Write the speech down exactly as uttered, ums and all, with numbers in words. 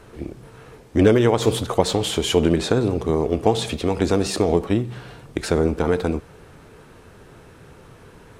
une amélioration de cette croissance sur deux mille seize. Donc euh, on pense effectivement que les investissements ont repris et que ça va nous permettre à nous